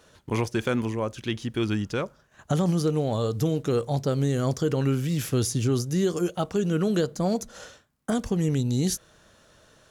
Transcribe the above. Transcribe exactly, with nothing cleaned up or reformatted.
Bonjour Stéphane, bonjour à toute l'équipe et aux auditeurs. Alors nous allons euh, donc euh, entamer, entrer dans le vif, euh, si j'ose dire. Après une longue attente, un Premier ministre